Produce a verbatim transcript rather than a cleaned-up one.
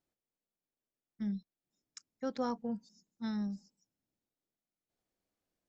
응, 효도하고, 응,